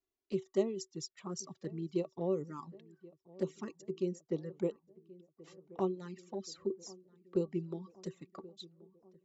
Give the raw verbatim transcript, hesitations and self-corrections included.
If there is distrust of the media all around, the fight against deliberate online falsehoods will be more difficult.